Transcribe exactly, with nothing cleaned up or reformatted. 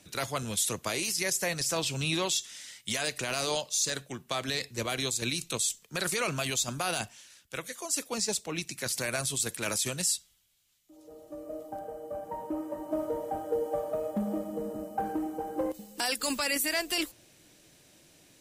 trajo a nuestro país, ya está en Estados Unidos y ha declarado ser culpable de varios delitos. Me refiero al Mayo Zambada. ¿Pero qué consecuencias políticas traerán sus declaraciones? Al comparecer ante el